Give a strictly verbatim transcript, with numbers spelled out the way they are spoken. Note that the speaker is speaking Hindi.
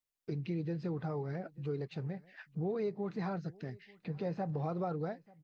इनकी रीजन से उठा हुआ है जो इलेक्शन में, वो एक वोट से हार सकता है, क्योंकि ऐसा बहुत बार हुआ है